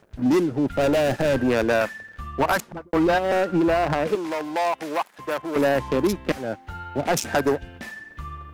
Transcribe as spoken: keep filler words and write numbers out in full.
يضلله فلا هادي له وأشهد أن لا إله إلا الله وحده لا شريك له وأشهد